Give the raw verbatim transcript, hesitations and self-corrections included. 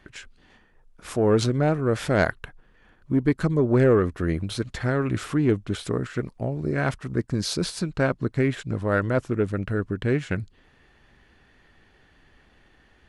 For, as a matter of fact, we become aware of dreams entirely free of distortion only after the consistent application of our method of interpretation